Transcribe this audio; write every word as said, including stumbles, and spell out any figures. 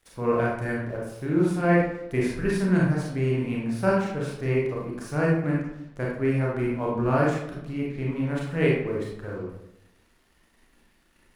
for attempt at suicide, this prisoner has been in such a state of excitement that we have been obliged to keep him in a straitwaistcoat.